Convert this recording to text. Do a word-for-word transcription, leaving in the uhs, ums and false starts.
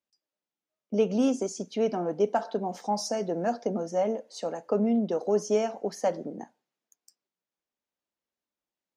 L'église est située dans le département français de Meurthe-et-Moselle, sur la commune de Rosières-aux-Salines.